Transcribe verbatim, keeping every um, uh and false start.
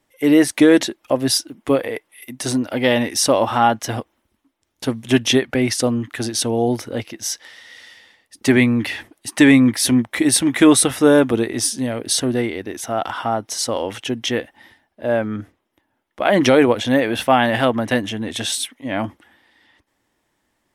it is good, obviously, but it, it doesn't. Again, it's sort of hard to to judge it based on because it's so old. Like it's, it's doing it's doing some it's some cool stuff there, but it is you know it's so dated. It's hard to sort of judge it. Um, but I enjoyed watching it. It was fine. It held my attention. It just you know